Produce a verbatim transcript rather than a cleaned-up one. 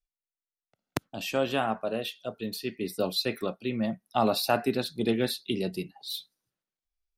Això ja apareix a principis del segle primer a les sàtires gregues i llatines.